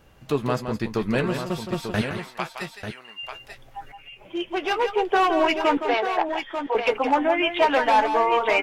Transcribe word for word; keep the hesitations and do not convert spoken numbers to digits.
Puntitos más, puntitos menos. Hay un empate. Hay un empate. Sí, pues yo me siento muy contenta, porque como lo he dicho a lo largo de